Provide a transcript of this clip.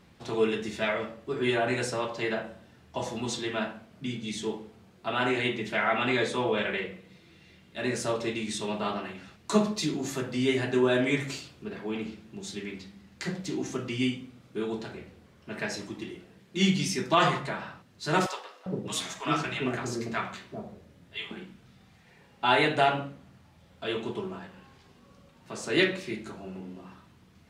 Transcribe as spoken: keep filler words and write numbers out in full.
تقول الدفاع وحي أنا سبب تيدا قف مسلمة ديجيسو أما أنا هي الدفاع أما أنا يسوع ويرلي أنا سبب تيجيسو ما ضاعنا كبتي أفديه هذا أميرك مدحويني مسلمين كبتي أفديه بيقول تقول مركز الكتلة ديجيسي ظاهر كه شرفت مصحف كنا خليه مركز كتابك أيوه هي آية دان أيوه كتر معي فسيكفيكهم الله